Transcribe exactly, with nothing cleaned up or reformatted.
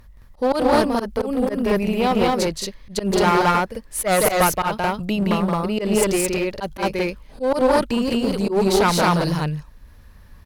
ਹੋਰ ਮਹੱਤਵਪੂਰਨ ਗਤੀਵਿਧੀਆਂ ਵਿੱਚ ਜੰਗਲਾਤ, ਸੈਰ-ਸਪਾਟਾ, ਬੀਮਾ, ਰੀਅਲ estate ਅਤੇ ਹੋਰ ਕੁਟੀਰ ਉਦਯੋਗ ਸ਼ਾਮਲ ਹਨ।